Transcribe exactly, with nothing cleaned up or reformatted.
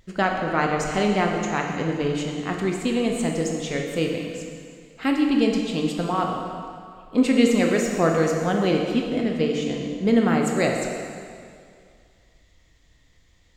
We've got providers heading down the track of innovation after receiving incentives and shared savings. How do you begin to change the model? Introducing a risk corridor is one way to keep the innovation, minimize risk,